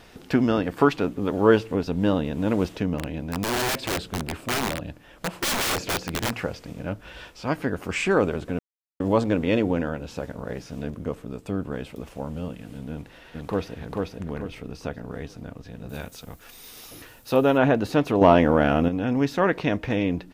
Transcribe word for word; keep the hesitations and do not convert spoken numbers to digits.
Two million. First, the risk was a million, then it was two million, and then the next risk was going to be four million. Well, four million starts to get interesting, you know. So I figured for sure there was going to there wasn't going to be any winner in the second race, and they would go for the third race for the four million, and then and of course they had of course they had winners for the second race, and that was the end of that. So, so then I had the sensor lying around, and and we sort of campaigned